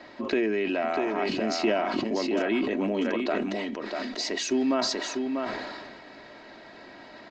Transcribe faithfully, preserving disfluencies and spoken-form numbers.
de la agencia Juan Curarí es muy importante. Se suma, se suma